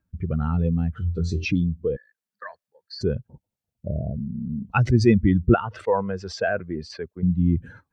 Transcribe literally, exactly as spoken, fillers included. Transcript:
più banale, Microsoft trecentosessantacinque, Dropbox. Um, altri esempi, il platform as a service, quindi